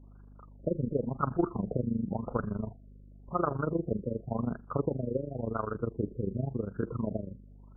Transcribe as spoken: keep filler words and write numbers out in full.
ให้สังเกตว่าคำพูดของคนบางคนนะถ้าเราไม่ได้สนใจเขาเนี่ยเขาจะมาว่าเราเราจะเฉยๆมากเลยคือธรรมดา